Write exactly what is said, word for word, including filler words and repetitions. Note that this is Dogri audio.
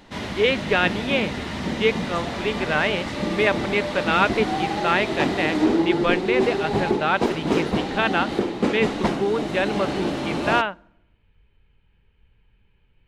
ये जानिए जे काउंसलिंग राहें में अपने तनाव ते चिंताएं कन्नै निबड़ने दे असरदार तरीके सिक्खा ना, में सुकून जन मसूस कीता।